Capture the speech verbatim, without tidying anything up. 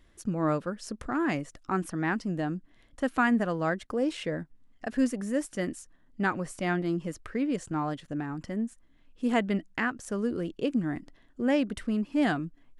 moreover surprised, on surmounting them, to find that a large glacier, of whose existence, notwithstanding his previous knowledge of the mountains, he had been absolutely ignorant, lay between him